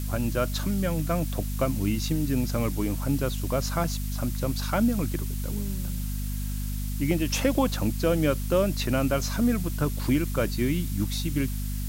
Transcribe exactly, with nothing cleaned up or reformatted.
환자 천 명당 독감 의심 증상을 보인 환자 수가 사십삼 점 사 명을 기록했다고 합니다. 이게 이제 최고 정점이었던 지난달 삼 일부터 구 일까지의 육십 일